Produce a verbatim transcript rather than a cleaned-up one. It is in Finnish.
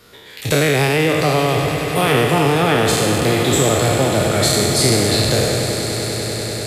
Mutta meillähän ei ole aina vanhoja aineistoja kehitty suoraan poltergeistiin siinä mielessä, että